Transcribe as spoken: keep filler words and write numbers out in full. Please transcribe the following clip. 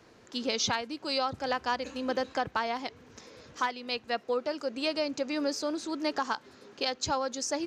की है, शायद ही कोई और कलाकार इतनी मदद कर पाया है। हाल ही में एक वेब पोर्टल को दिए गए इंटरव्यू में सोनू सूद ने कहा कि अच्छा हुआ जो सही